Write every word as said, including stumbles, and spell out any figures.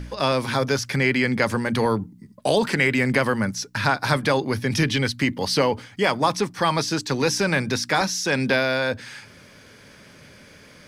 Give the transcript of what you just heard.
of how this Canadian government, or all Canadian governments, ha have dealt with Indigenous people. So, yeah, lots of promises to listen and discuss and uh,